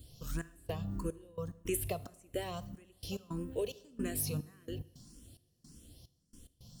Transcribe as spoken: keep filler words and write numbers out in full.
raza, color, discapacidad, religión, origen nacional,